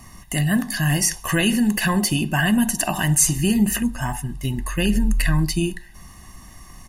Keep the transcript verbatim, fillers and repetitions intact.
Der Landkreis Craven County beheimatet auch einen zivilen Flughafen, den Craven County